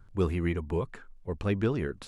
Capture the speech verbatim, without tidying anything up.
Will he read a book or play billiards?